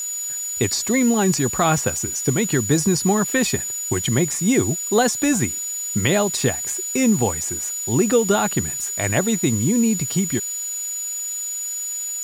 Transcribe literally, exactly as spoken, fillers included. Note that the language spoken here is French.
It streamlines your processes to make your business more efficient, which makes you less busy. Mail checks, invoices, legal documents, and everything you need to keep your